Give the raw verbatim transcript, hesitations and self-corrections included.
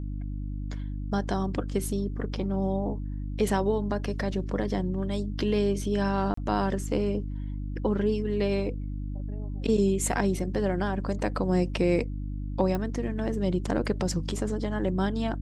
Mataban porque sí, porque no. Esa bomba que cayó por allá en una iglesia, parce, horrible. Y se- ahí se empezaron a dar cuenta como de que obviamente uno no desmerita lo que pasó quizás allá en Alemania,